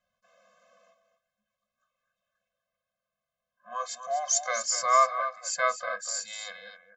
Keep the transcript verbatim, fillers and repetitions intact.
Московская сага, десятая серия.